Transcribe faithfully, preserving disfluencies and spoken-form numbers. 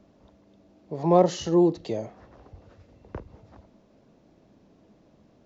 в маршрутке